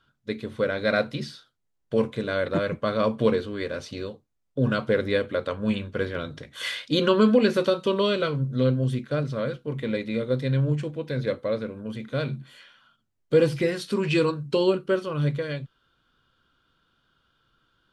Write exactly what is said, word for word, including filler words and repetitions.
de que fuera gratis, porque la verdad haber pagado por eso hubiera sido una pérdida de plata muy impresionante. Y no me molesta tanto lo de la- lo del musical, ¿sabes? Porque Lady Gaga tiene mucho potencial para hacer un musical. Pero es que destruyeron todo el personaje que habían